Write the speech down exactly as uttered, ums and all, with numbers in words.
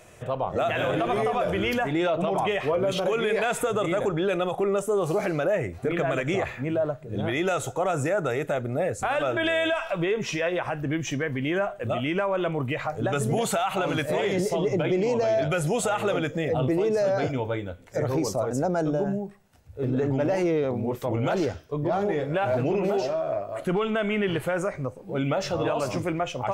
طبعا لا يعني لو طبق طبق بليله بليله طبعا مش كل الناس تقدر تاكل بليله، انما كل الناس تقدر تروح الملاهي تركب مراجيح. مين اللي قال لك كده؟ البليله سكرها زياده يتعب الناس. البليله بيمشي اي حد بيمشي يبيع بليله بليله ولا مرجيحه؟ البسبوسه احلى من الاثنين. البليله البسبوسه احلى من الاثنين. البليله بيني وبينك رخيصه، انما الجمهور الملاهي والماليه يعني لا اكتبوا لنا مين اللي فاز. احنا المشهد يلا نشوف المشهد.